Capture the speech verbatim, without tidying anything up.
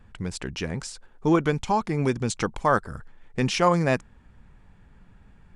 Mister Jenks, who had been talking with Mister Parker, and showing that